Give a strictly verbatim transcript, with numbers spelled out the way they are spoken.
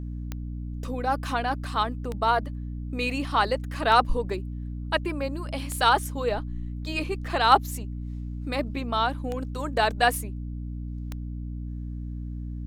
ਥੋੜ੍ਹਾ ਖਾਣਾ ਖਾਣ ਤੋਂ ਬਾਅਦ ਮੇਰੀ ਹਾਲਤ ਖ਼ਰਾਬ ਹੋ ਗਈ ਅਤੇ ਮੈਨੂੰ ਅਹਿਸਾਸ ਹੋਇਆ ਕੀ ਇਹ ਖ਼ਰਾਬ ਸੀ। ਮੈਂ ਬਿਮਾਰ ਹੋਣ ਤੋਂ ਡਰਦਾ ਸੀ।